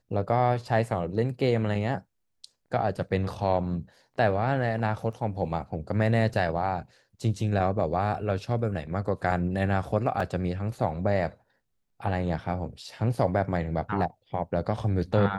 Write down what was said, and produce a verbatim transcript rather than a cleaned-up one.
แล้วก็ใช้สำหรับเล่นเกมอะไรเงี้ยก็อาจจะเป็นคอมแต่ว่าในอนาคตของผมอ่ะผมก็ไม่แน่ใจว่าจริงๆแล้วแบบว่าเราชอบแบบไหนมากกว่ากันในอนาคตเราอาจจะมีทั้งสองแบบอะไรเงี้ยครับผมทั้งสองแบบหมายถึงแบบอ่าแล็ปท็อปแล้วก็คอมพิวเตออ่าร์